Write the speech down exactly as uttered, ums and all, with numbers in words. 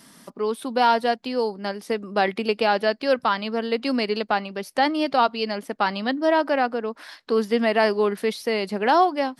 आप रोज सुबह आ जाती हो, नल से बाल्टी लेके आ जाती हो और पानी भर लेती हो, मेरे लिए पानी बचता नहीं है, तो आप ये नल से पानी मत भरा करा करो। तो उस दिन मेरा गोल्ड फिश से झगड़ा हो गया।